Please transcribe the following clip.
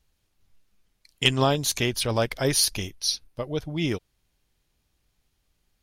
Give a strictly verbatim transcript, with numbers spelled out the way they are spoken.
Inline skates are like ice skates, but with wheels.